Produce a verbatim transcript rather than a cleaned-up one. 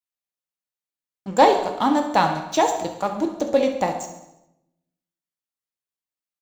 Гайка Анна Тана счастлив, как будто полетать.